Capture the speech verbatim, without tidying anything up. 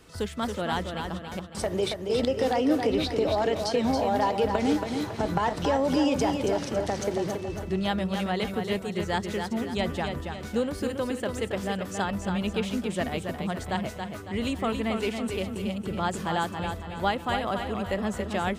सुषमा स्वराज ने कहा। संदेश लेकर आई हूँ कि रिश्ते और अच्छे हों और आगे बढ़ें, और बात क्या होगी ये जाते वक्त पता चलेगा। दुनिया में होने वाले कुदरती डिजास्टर्स हों या जंग, दोनों सूरतों में सबसे पहला नुकसान कम्युनिकेशन के जराये तक पहुँचता है। रिलीफ ऑर्गेनाइजेशन कहती हैं कि बाज़ हालात में वाईफाई और पूरी तरह से चार्ज